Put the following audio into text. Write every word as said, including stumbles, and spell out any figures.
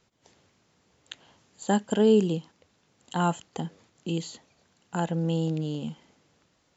закрыли авто из армении